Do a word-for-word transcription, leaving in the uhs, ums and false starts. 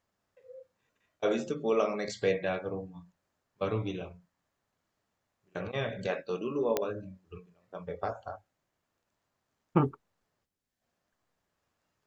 Habis itu pulang naik sepeda ke rumah. Baru bilang. Bilangnya jatuh dulu awalnya. Belum bilang sampai patah.